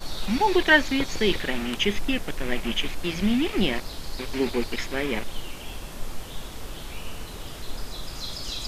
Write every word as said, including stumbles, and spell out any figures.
могут развиться и хронические патологические изменения в глубоких слоях.